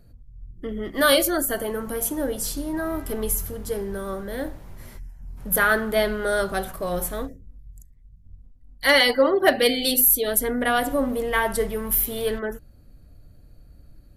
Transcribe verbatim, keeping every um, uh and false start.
Mhm. No, io sono stata in un paesino vicino che mi sfugge il nome. Zandem qualcosa. Eh, comunque è bellissimo, sembrava tipo un villaggio di un film.